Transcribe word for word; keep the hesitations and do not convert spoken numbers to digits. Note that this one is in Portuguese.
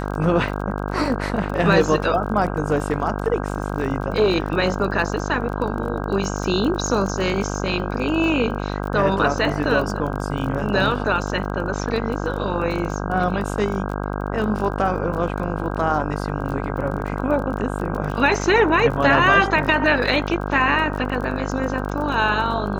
Não vai... É, mas a revolta eu... das máquinas, vai ser Matrix isso daí, tá? Ei, mas no caso você sabe como os Simpsons, eles sempre estão é, acertando. Como, sim, não, estão acertando as previsões. Ah, mas isso aí... Eu não vou estar, tá, eu acho que eu não vou estar tá nesse mundo aqui pra ver o que, que vai acontecer, eu acho. Vai ser, vai estar, tá, tá cada, é que tá, tá cada vez mais atual, não